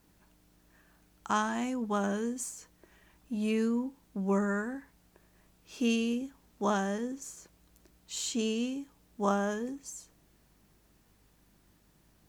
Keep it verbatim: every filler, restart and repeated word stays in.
I was, you were, he was, she was.